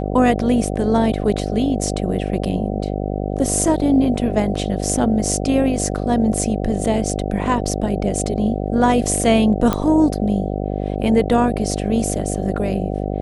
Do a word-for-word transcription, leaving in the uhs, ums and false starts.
or at least the light which leads to it regained. The sudden intervention of some mysterious clemency possessed perhaps by destiny, life saying, "Behold me," in the darkest recess of the grave.